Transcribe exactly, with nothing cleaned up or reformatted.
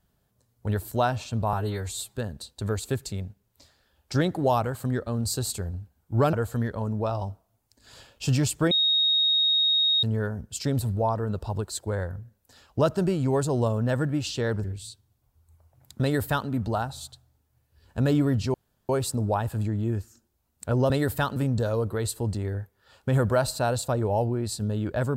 when your flesh and body are spent. To verse fifteen, drink water from your own cistern, run water from your own well. Should your springs and your streams of water in the public square, let them be yours alone, never to be shared with others. May your fountain be blessed, and may you rejoice in the wife of your youth. I love. May your fountain be doe, a graceful deer. May her breast satisfy you always, and may you ever